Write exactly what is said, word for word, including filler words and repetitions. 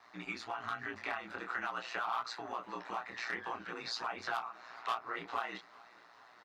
In his one hundredth game for the Cronulla Sharks for what looked like a trip on Billy Slater, but replays